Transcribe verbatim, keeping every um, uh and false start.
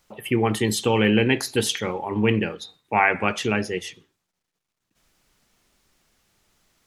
if you want to install a Linux distro on Windows via virtualization.